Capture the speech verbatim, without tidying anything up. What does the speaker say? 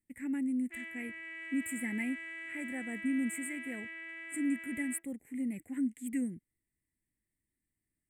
खामानिनि थाखाय मिथिजानाय हायद्राबादनि मोनसे जायगायाव जोंनि गोदान स्ट'र खुलिनायखौ आं गिदों।